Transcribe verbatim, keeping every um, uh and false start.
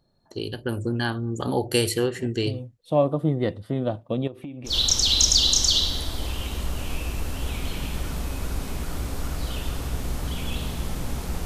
thì đất rừng phương Nam vẫn ok so với phim Ok, Việt. so với các phim Việt, phim Việt có nhiều phim kiểu